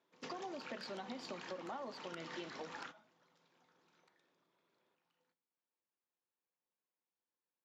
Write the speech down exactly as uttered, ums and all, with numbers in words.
Cómo los personajes son formados con el tiempo.